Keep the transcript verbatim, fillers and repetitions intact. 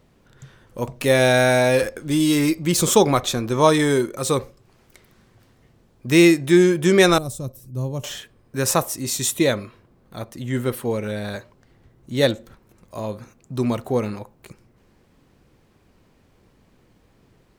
Och eh, vi, vi som såg matchen, det var ju, alltså det, du, du menar alltså att det har varit, det har satts i system att Juve får eh, hjälp av domarkåren och